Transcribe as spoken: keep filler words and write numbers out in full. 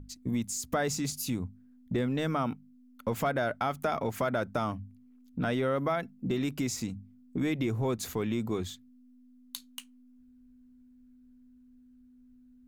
with spicy stew. Dem name am Ofada after Ofada town. Na Yoruba delicacy wey dey hot for Lagos.